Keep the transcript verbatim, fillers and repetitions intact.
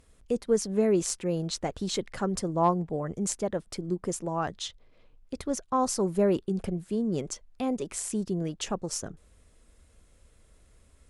It was very strange that he should come to Longbourn instead of to Lucas Lodge. It was also very inconvenient and exceedingly troublesome.